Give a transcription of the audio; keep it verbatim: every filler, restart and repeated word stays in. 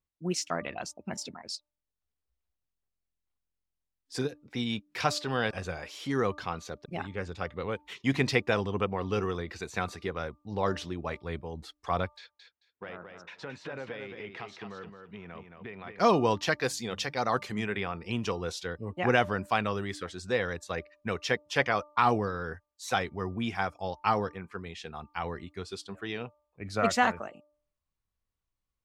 we started as the customers. So the, the customer as a hero concept that yeah. you guys are talking about, what you can take that a little bit more literally because it sounds like you have a largely white labeled product. Right, right. So instead of a, a customer, you know, being like, oh, well, check us, you know, check out our community on AngelList or yeah. whatever and find all the resources there. It's like, no, check check out our site where we have all our information on our ecosystem for you. Exactly. Exactly.